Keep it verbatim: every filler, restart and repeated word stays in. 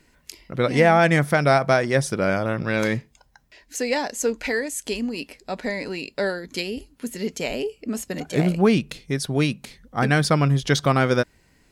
I'd be like, yeah. yeah, I only found out about it yesterday. I don't really. So yeah, so Paris Game Week apparently, or day? Was it a day? It must have been a day. It was week. It's week. I know someone who's just gone over there.